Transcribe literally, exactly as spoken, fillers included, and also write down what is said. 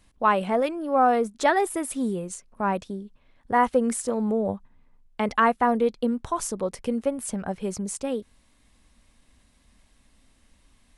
"Why, Helen, you are as jealous as he is," cried he, laughing still more, and I found it impossible to convince him of his mistake.